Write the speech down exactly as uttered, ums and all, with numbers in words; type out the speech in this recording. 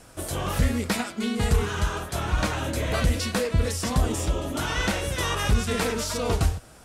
Firme caminhei, da mente depressões, nos guerreiros sou.